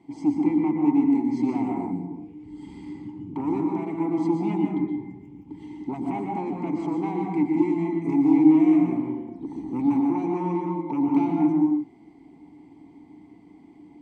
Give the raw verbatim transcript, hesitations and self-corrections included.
el sistema penitenciario. Poder para conocimiento. La falta de personal que tiene el I N R, en la cual hoy contamos